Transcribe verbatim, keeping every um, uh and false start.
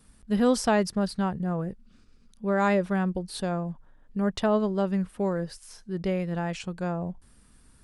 The hillsides must not know it, where I have rambled so, nor tell the loving forests the day that I shall go.